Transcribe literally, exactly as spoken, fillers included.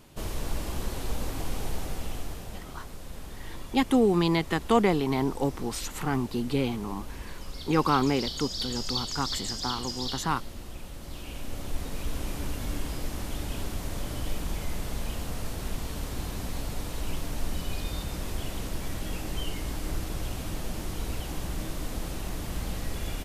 Ja tuumin, että todellinen opus Francigenum, joka on meille tuttu jo tuhatkaksisataaluvulta saakka.